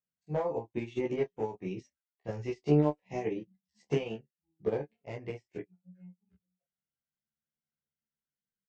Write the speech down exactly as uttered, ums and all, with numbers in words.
Now officially a province consisting of Harry, Stein, Berg and District.